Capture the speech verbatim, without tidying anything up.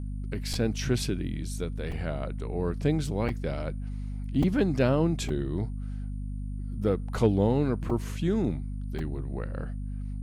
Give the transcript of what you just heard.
eccentricities that they had, or things like that, even down to the cologne or perfume they would wear.